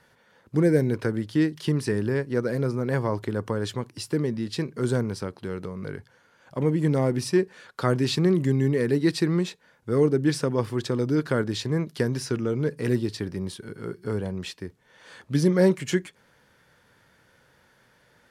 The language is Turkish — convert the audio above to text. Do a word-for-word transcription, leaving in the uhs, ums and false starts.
Bu nedenle tabii ki kimseyle ya da en azından ev halkıyla paylaşmak istemediği için özenle saklıyordu onları. Ama bir gün abisi kardeşinin günlüğünü ele geçirmiş ve orada bir sabah fırçaladığı kardeşinin kendi sırlarını ele geçirdiğini öğrenmişti. Bizim en küçük